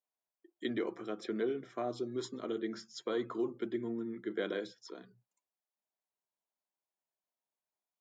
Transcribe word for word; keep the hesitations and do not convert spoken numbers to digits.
In der operationellen Phase müssen allerdings zwei Grundbedingungen gewährleistet sein.